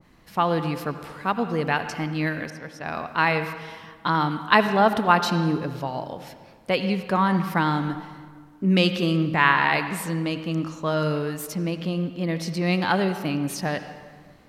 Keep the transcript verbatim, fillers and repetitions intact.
followed you for probably about ten years or so, I've um, I've loved watching you evolve. That you've gone from making bags and making clothes to making, you know, to doing other things, to